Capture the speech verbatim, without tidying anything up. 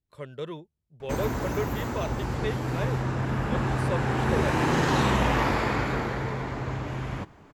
ଖଣ୍ଡରୁ ବଡ଼ ଖଣ୍ଡଟି ପାଟିକୁ ନେଇ ଖାଏ, ମୋତେ ସନ୍ତୁଷ୍ଟ ଲାଗେ।